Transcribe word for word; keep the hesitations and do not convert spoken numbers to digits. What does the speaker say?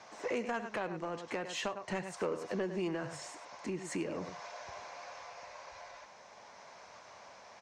ei ddarganfod ger siop Tesco's yn y ddinas dydd Sul.